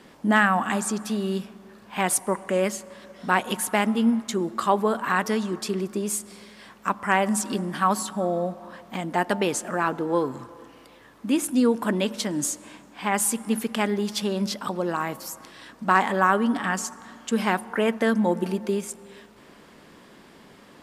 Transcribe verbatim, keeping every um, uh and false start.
Now I C T has progressed by expanding to cover other utilities, appliances in household and database around the world. These new connections has significantly changed our lives by allowing us to have greater mobility